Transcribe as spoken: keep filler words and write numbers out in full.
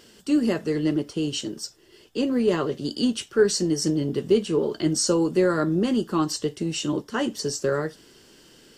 do have their limitations. In reality, each person is an individual, and so there are many constitutional types as there are